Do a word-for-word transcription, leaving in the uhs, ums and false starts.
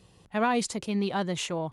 Her eyes took in the other shore,